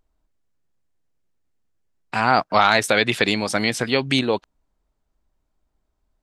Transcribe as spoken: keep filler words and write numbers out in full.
Ah, ah, esta vez diferimos. A mí me salió Vilo.